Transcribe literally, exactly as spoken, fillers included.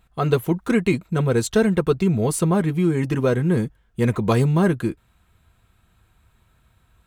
அந்த food critic நம்ம ரெஸ்டாரண்ட்ட பத்தி மோசமா ரிவ்யூ எழுதிருவாருன்னு எனக்கு பயமா இருக்கு.